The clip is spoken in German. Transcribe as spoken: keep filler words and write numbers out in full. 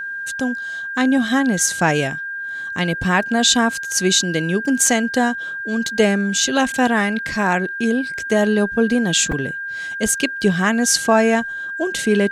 ein Johannisfeier, eine Partnerschaft zwischen dem Jugendcenter und dem Schülerverein Karl Ilg der Leopoldina-Schule. Es gibt Johannisfeuer und viele